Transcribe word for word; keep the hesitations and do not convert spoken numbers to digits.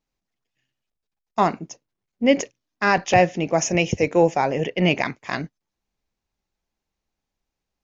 Ond, nid adref neu gwasanaethau gofal yw'r unig amcan.